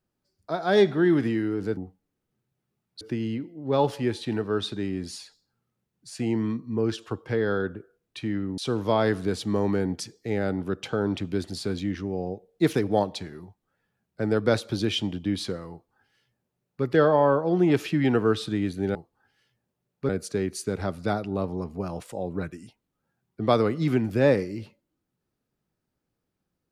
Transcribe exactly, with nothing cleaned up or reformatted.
I, I agree with you that the wealthiest universities seem most prepared to survive this moment and return to business as usual if they want to, and they're best positioned to do so. But there are only a few universities in the United States that have that level of wealth already. And by the way, even they